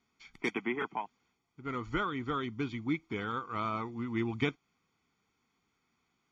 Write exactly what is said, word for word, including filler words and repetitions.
Good to be here, Paul. It's been a very, very busy week there. Uh, we, we will get